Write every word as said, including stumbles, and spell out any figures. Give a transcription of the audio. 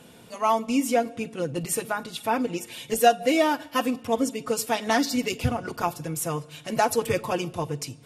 around these young people, the disadvantaged families, is that they are having problems because financially they cannot look after themselves. And that's what we're calling poverty.